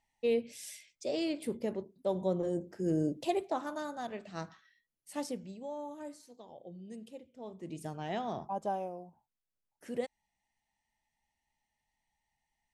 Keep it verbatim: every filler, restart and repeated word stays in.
제일, 제일 좋게 봤던 거는 그 캐릭터 하나하나를 다 사실 미워할 수가 없는 캐릭터들이잖아요. 맞아요. 그래